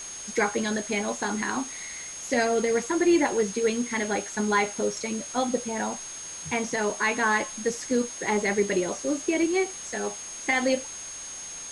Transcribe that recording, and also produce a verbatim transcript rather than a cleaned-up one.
dropping on the panel somehow. So there was somebody that was doing kind of like some live posting of the panel. And so I got the scoop as everybody else was getting it. So sadly,